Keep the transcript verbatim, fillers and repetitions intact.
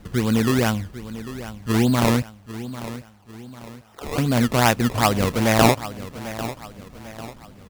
คือวันนี้หรือยังรู้ไหมรู้ไหมรู้ไหมตั้งนั้นกลายเป็นข่าวใหญ่ไปแล้ว